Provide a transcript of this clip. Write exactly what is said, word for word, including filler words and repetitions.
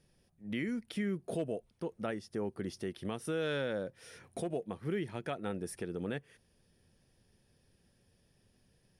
琉球古墓と題してお送りしていきます。古墓、まあ、古い墓なんですけれどもね、